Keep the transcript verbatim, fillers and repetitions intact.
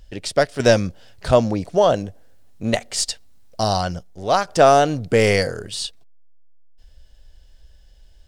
You'd expect for them come week one. Next on Locked On Bears.